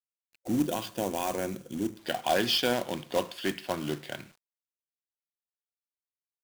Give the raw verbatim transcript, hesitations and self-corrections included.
Gutachter waren Ludger Alscher und Gottfried von Lücken.